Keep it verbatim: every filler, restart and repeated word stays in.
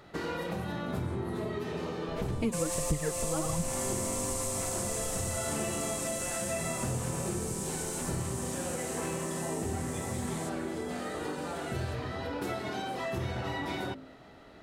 It was a bitter blow.